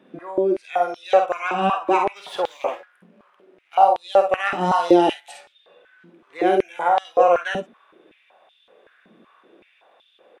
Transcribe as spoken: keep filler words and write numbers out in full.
يجوز أن يقرأ بعض السور أو يقرأ آيات لأنها وردت